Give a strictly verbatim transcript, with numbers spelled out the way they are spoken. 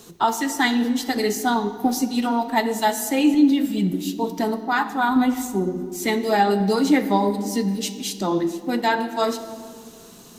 Ao cessar em justa agressão, conseguiram localizar seis indivíduos, portando quatro armas de fogo, sendo elas dois revólveres e duas pistolas. Foi dado voz